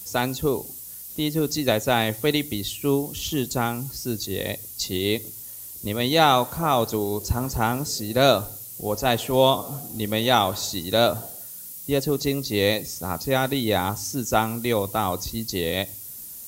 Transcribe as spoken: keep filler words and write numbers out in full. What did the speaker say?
三处。第一处记载在腓立比书四章四节，请你们要靠主常常喜乐。我在说，你们要喜乐。第二处经节，撒迦利亚四章六到七节，